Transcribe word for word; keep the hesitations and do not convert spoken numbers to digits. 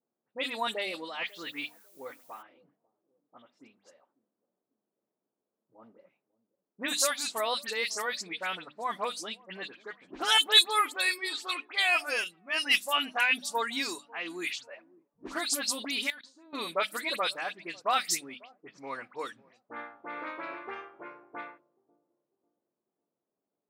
Maybe one day it will actually be worth buying on a Steam sale. One day. News sources for all of today's stories can be found in the forum post link in the description. Happy birthday, Mister Kevin! Many fun times for you, I wish them. Christmas will be here soon, but forget about that because Boxing Week is more important.